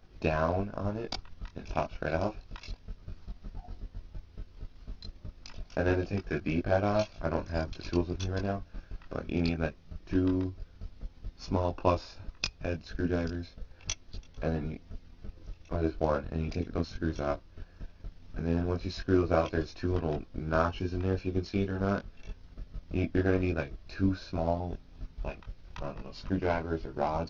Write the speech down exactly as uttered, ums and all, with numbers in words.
down on it, it pops right off. And then to take the D-pad off, I don't have the tools with me right now, but you need like two small plus head screwdrivers, and then you, or just one, and you take those screws out. And then once you screw those out, there's two little notches in there, if you can see it or not. You, you're going to need like two small, like, I don't know, screwdrivers or rods